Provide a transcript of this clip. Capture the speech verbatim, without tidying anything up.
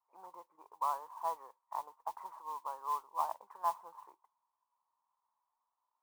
immediately above Haider and is accessible by road via International Street.